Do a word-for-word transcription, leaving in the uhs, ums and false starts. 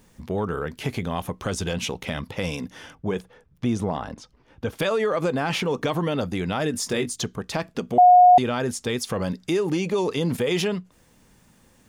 border and kicking off a presidential campaign with these lines. The failure of the national government of the United States to protect the border of the United States from an illegal invasion